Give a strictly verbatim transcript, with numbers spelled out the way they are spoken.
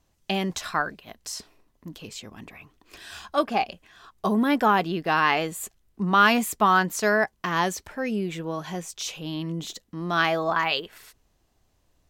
and Target, in case you're wondering. Okay. Oh my God, you guys. My sponsor, as per usual, has changed my life.